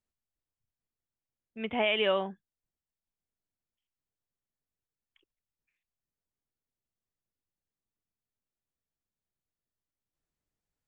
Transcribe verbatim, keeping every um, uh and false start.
متهيألي اه.